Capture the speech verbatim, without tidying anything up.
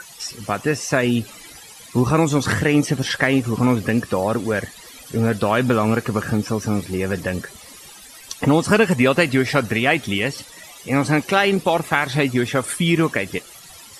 Wat is sy, hoe gaan ons ons grense verskuif, hoe gaan ons dink daaroor, en oor daai belangrike beginsels in ons lewe dink. En ons gaan 'n gedeelte uit Josua drie uitlees, en ons gaan 'n klein paar verse uit Josua vier ook uitlees.